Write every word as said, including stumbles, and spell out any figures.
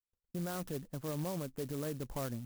He mounted, and for a moment they delayed the parting.